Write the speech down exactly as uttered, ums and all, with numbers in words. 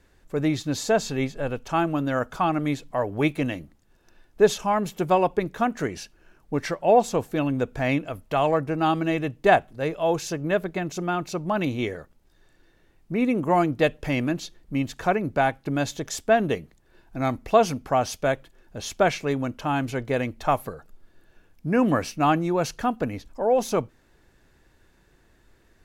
for these necessities at a time when their economies are weakening. This harms developing countries, which are also feeling the pain of dollar-denominated debt. They owe significant amounts of money here. Meeting growing debt payments means cutting back domestic spending, an unpleasant prospect, especially when times are getting tougher. Numerous non-U S companies are also